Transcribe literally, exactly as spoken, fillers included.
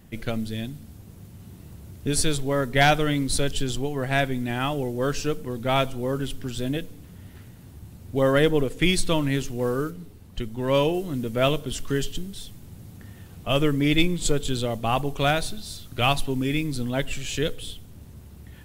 He comes in. This is where gatherings such as what we're having now, or worship, where God's Word is presented, we're able to feast on His Word, to grow and develop as Christians. Other meetings such as our Bible classes, gospel meetings and lectureships.